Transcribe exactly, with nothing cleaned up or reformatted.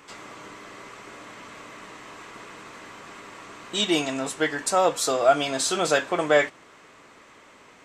eating in those bigger tubs. So I mean, as soon as I put them back